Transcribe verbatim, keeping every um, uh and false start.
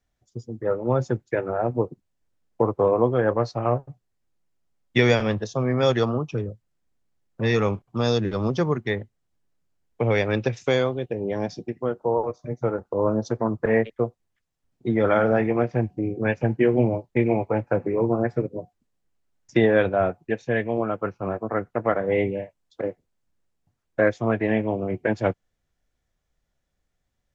Se sentía como decepcionada por, por todo lo que había pasado. Y obviamente eso a mí me dolió mucho, yo. Me dolió, me dolió mucho porque, pues obviamente es feo que te digan ese tipo de cosas, y sobre todo en ese contexto. Y yo la verdad yo me sentí, me he sentido como, sí, como pensativo con eso, como, sí, de verdad, yo seré como la persona correcta para ella. O sea, eso me tiene como muy pensativo.